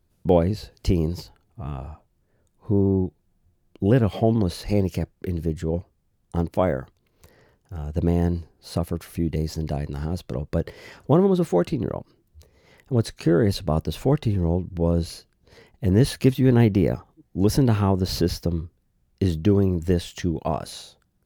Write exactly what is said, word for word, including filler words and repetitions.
boys, teens, uh, who lit a homeless, handicapped individual on fire. Uh, the man suffered for a few days and died in the hospital, but one of them was a fourteen-year-old. And what's curious about this fourteen-year-old was, and this gives you an idea, listen to how the system is doing this to us.